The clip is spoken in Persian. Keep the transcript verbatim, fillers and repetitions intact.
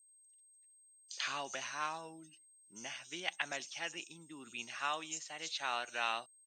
تا به حال نحوه عملکرد این دوربین‌های سر چهارراه